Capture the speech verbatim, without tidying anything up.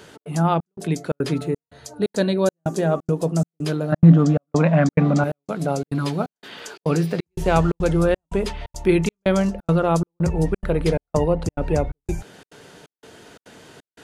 यहाँ आप क्लिक कर दीजिए। क्लिक करने के बाद यहाँ पे आप लोग अपना फिंगर लगाएंगे, जो भी आप लोगों ने एम पिन बनाया होगा डाल देना होगा। और इस तरीके से आप लोग का जो है यहाँ पे पेटीएम पेमेंट अगर आप लोगों ने ओपन करके रखा होगा तो यहाँ पे आप